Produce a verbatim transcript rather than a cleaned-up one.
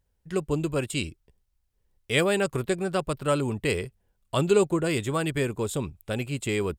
లో పొందుపరచి, ఏవైనా కృతజ్ఞతా పత్రాలు ఉంటే, అందులో కూడా యజమాని పేరు కోసం తనిఖీ చేయవచ్చు.